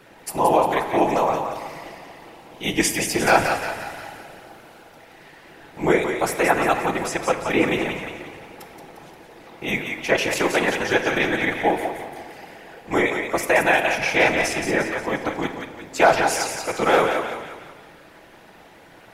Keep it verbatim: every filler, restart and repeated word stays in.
снова Верховного. И действительно, мы постоянно находимся под бременем. И чаще всего, конечно же, это время грехов. Мы постоянно ощущаем на себе какую-то такую тяжесть, которая